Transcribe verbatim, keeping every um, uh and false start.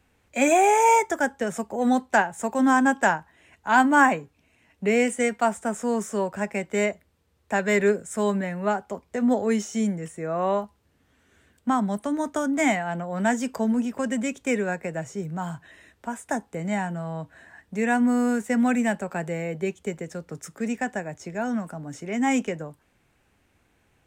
えーとかってそこ思った。そこのあなた。甘い。冷製パスタソースをかけて食べるそうめんはとっても美味しいんですよ。まあもともとね、あの同じ小麦粉でできてるわけだし、まあパスタってね、あのデュラムセモリナとかでできててちょっと作り方が違うのかもしれないけど、